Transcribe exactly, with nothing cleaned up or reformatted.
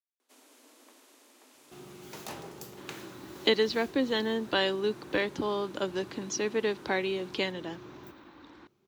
It is represented by Luc Berthold of the Conservative Party of Canada.